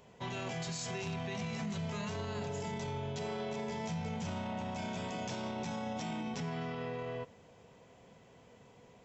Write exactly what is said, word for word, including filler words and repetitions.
Love to sleep in the bath.